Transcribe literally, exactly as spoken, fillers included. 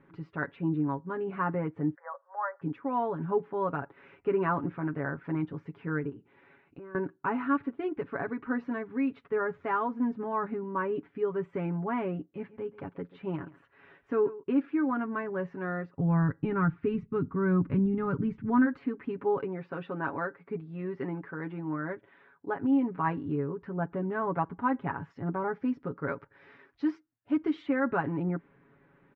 to start changing old money habits and feel more in control and hopeful about getting out in front of their financial security. And I have to think that for every person I've reached, there are thousands more who might feel the same way if they get the chance. So if you're one of my listeners or in our Facebook group and you know at least one or two people in your social network who could use an encouraging word, let me invite you to let them know about the podcast and about our Facebook group. Just hit the share button in your